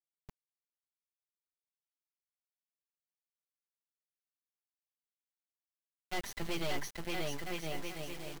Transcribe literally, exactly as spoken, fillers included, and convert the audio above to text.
Excavating, excavating, excavating.